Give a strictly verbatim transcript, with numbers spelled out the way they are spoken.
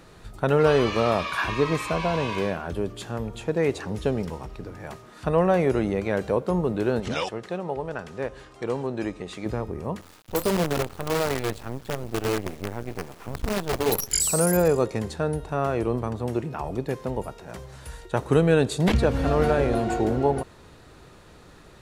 카놀라유가 가격이 싸다는 게 아주 참 최대의 장점인 것 같기도 해요. 카놀라유를 이야기할 때 어떤 분들은 야, 절대로 먹으면 안 돼 이런 분들이 계시기도 하고요. 어떤 분들은 카놀라유의 장점들을 얘기를 하기도 해요. 방송에서도 카놀라유가 괜찮다 이런 방송들이 나오기도 했던 것 같아요. 자, 그러면은 진짜 카놀라유는 좋은 건가?